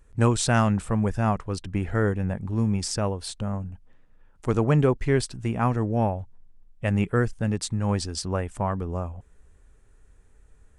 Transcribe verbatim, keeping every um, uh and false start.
No sound from without was to be heard in that gloomy cell of stone, for the window pierced the outer wall, and the earth and its noises lay far below.